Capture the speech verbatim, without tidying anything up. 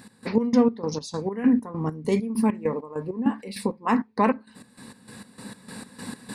Alguns autors asseguren que el mantell inferior de la Lluna és format per